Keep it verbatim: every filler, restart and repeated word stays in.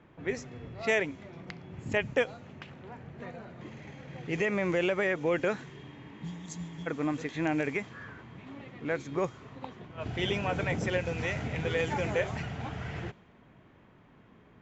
With sharing set. ఇదే మేము వెళ్ళబోయే బోటు. పడుకున్నాం సిక్స్టీన్ హండ్రెడ్కి. Let's go. ఫీలింగ్ మాత్రం ఎక్సలెంట్ ఉంది ఇందులో వెళ్తుంటే.